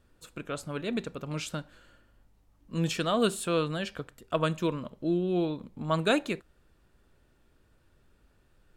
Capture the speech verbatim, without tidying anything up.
в «Прекрасного лебедя», потому что начиналось все, знаешь, как авантюрно. У мангаки